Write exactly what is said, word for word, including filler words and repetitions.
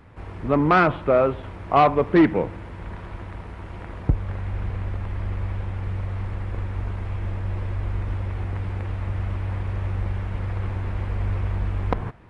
the masters of the people.